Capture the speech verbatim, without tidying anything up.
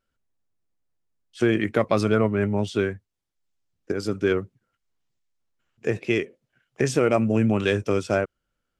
Sí, capaz sería lo mismo, sí, tiene sentido. Es que eso era muy molesto, esa